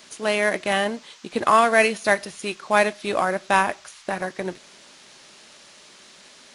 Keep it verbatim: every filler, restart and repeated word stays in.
layer again, you can already start to see quite a few artifacts that are going to